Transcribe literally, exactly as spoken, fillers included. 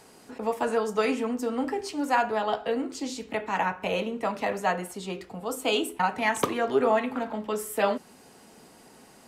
Eu vou fazer os dois juntos, eu nunca tinha usado ela antes de preparar a pele, então quero usar desse jeito com vocês. Ela tem ácido hialurônico na composição.